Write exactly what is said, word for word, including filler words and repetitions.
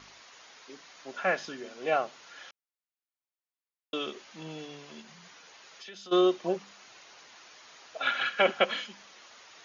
不太是原谅。是嗯，其实不。